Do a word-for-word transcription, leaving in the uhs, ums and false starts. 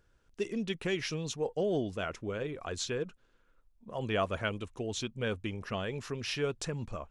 "The indications were all that way," I said. "On the other hand, of course, it may have been crying from sheer temper."